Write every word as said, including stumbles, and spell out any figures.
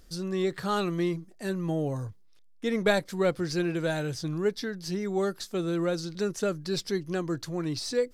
in the economy, and more. Getting back to Representative Addison Richards, he works for the residents of District Number twenty-six